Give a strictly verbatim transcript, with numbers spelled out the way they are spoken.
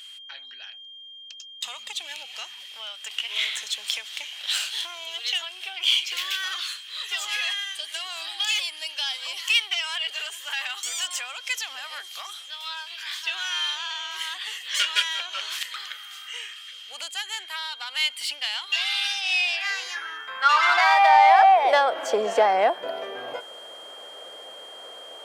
I'm glad. 저렇게 좀 해볼까? 뭐야 어떻게? 어떻게 좀 귀엽게? 우리 성격이 좋아. 좋아. 저 너무 운반이 있는 거 아니에요? 웃긴 대화를 들었어요. 진짜 저렇게 좀 해볼까? 좋아. 좋아. 좋아. 모두 짝은 다 마음에 드신가요? 네. 너무나도요? 너 진짜예요?